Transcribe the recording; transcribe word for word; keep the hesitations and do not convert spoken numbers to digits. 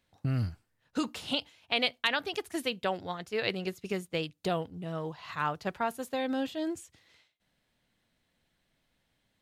mm. who can't. And it, I don't think it's because they don't want to. I think it's because they don't know how to process their emotions.